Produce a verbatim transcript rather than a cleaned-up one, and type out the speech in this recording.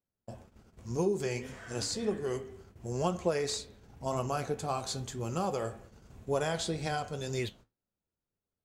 moving an acetyl group from one place on a mycotoxin to another, what actually happened in these